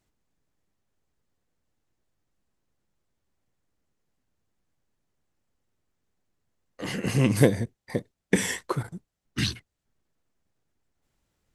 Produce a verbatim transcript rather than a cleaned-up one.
كو-